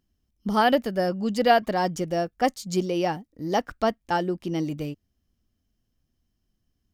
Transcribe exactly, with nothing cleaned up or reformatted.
ಭಾರತದ ಗುಜರಾತ್ ರಾಜ್ಯದ ಕಚ್ ಜಿಲ್ಲೆಯ ಲಖ್‌ಪತ್ ತಾಲ್ಲೂಕಿನಲ್ಲಿದೆ.